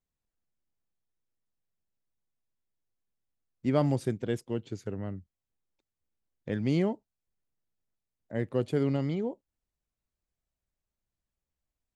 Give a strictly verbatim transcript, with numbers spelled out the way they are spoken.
Íbamos en tres coches, hermano. El mío, el coche de un amigo